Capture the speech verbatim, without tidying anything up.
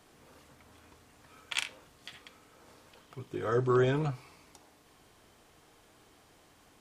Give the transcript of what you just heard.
Put the arbor in.